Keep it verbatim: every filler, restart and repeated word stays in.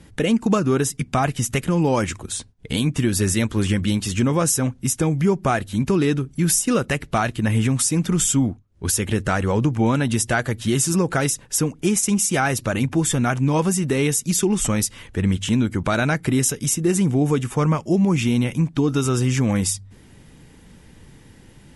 pré-incubadoras e parques tecnológicos. Entre os exemplos de ambientes de inovação estão o Bioparque em Toledo e o Silatec Park na região Centro-Sul. O secretário Aldo Buona destaca que esses locais são essenciais para impulsionar novas ideias e soluções, permitindo que o Paraná cresça e se desenvolva de forma homogênea em todas as regiões.